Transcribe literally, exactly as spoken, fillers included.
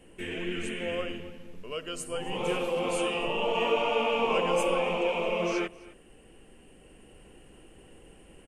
Благословите Руси, благословите